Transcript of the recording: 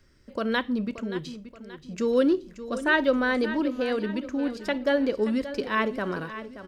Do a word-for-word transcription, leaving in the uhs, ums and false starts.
ko natni bituuji joni ko Sadio Mané ɓuri heewde bituuji caggal nde o wirti Henri Camara